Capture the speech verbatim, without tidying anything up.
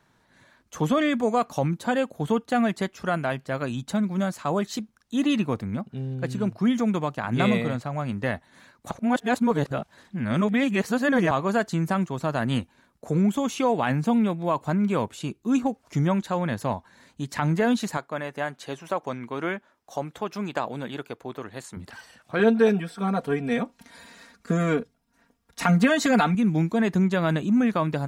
조선일보가 검찰에 고소장을 제출한 날짜가 이천구년 사월 십일일이거든요. 음. 그러니까 지금 구일 정도밖에 안 남은 예. 그런 상황인데 노빌게서는 과거사 진상조사단이 공소시효 완성 여부와 관계없이 의혹 규명 차원에서 이 장제은 씨 사건에 대한 재수사 권고를 검토 중이다. 오늘 이렇게 보도를 했습니다. 관련된 뉴스가 하나 더 있네요. 그 장제은 씨가 남긴 문건에 등장하는 인물 가운데 하나